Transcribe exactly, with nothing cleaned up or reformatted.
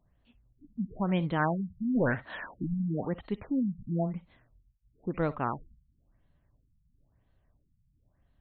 Come in dying fever, with fatigue, and he broke off.